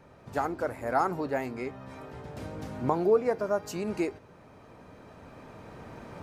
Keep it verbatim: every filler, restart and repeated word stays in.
जानकर हैरान हो जाएंगे। मंगोलिया तथा चीन के